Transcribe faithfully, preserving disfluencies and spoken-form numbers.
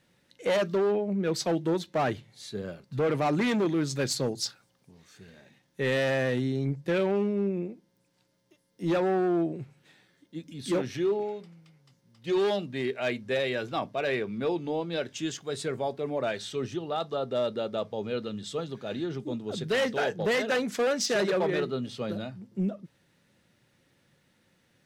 é do meu saudoso pai. Certo. Dorvalino Luiz de Souza. Confere. É, e então, e eu... E, e surgiu... Eu, de onde a ideia... Não, peraí, o meu nome artístico vai ser Walter Moraes. Surgiu lá da, da, da, da Palmeira das Missões, do Carijo, quando você desde cantou a Palmeira? Desde a infância. Desde a Palmeira das Missões, né? Não.